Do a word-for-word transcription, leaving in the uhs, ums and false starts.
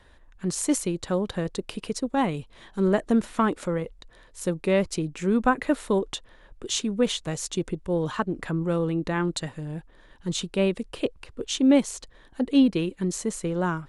and Sissy told her to kick it away and let them fight for it, so Gertie drew back her foot, but she wished their stupid ball hadn't come rolling down to her, and she gave a kick, but she missed, and Edie and Sissy laughed.